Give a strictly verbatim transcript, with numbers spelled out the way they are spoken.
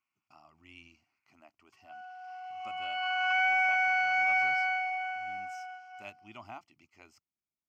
uh, reconnect with him. But the, the fact that God loves us means that we don't have to, because